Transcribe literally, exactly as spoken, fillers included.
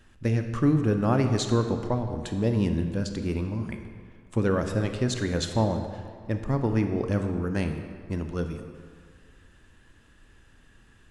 They have proved a knotty historical problem to many in investigating mine, for their authentic history has fallen, and probably will ever remain, in oblivion.